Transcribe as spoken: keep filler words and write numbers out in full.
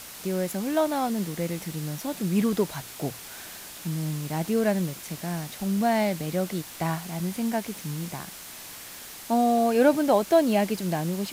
라디오에서 흘러나오는 노래를 들으면서 좀 위로도 받고, 저는 이 라디오라는 매체가 정말 매력이 있다라는 생각이 듭니다. 어, 여러분도 어떤 이야기 좀 나누고 싶으세요?